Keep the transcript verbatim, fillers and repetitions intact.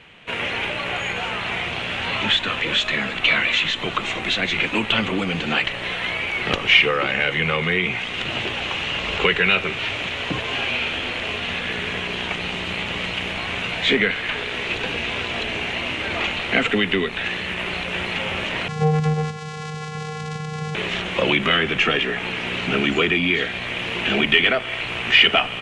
You stop your staring at Carrie. She's spoken for. Besides, you get no time for women tonight. Oh, sure I have. You know me. Quick or nothing. Seeger, after we do it, well, we bury the treasure, and then we wait a year, and we dig it up and ship out.